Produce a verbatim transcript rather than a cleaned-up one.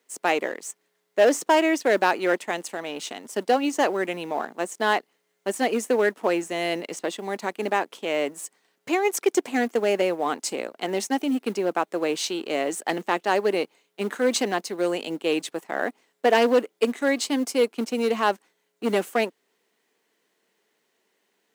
spiders. Those spiders were about your transformation. So don't use that word anymore. Let's not let's not use the word poison, especially when we're talking about kids. Parents get to parent the way they want to, and there's nothing he can do about the way she is. And in fact, I would encourage him not to really engage with her, but I would encourage him to continue to have, you know, frank